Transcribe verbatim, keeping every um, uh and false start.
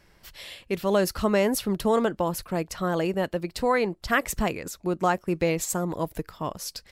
It follows comments from tournament boss Craig Tiley that the Victorian taxpayers would likely bear some of the cost.